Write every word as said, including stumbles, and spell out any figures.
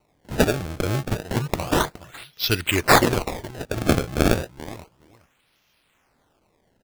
Så det bliver